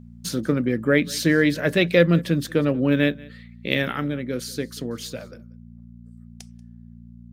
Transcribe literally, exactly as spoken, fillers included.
This is going to be a great series. I think Edmonton's going to win it, and I'm going to go six or seven.